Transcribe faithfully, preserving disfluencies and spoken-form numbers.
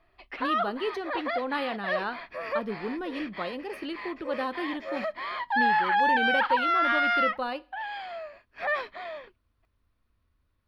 நீ பங்கி ஜம்பிங் போனாயா நாயா? அது உண்மையில் பயங்கர சிலிர்ப்பூட்டுவதாக இருக்கும். நீ ஒவ்வொரு நிமிடத்தையும் அனுபவித்திருப்பாய்.